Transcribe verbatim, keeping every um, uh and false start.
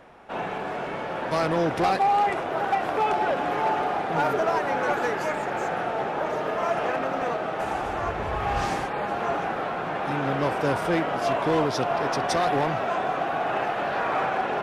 by an All Black. England off their feet. It's a call. It's a it's a tight one.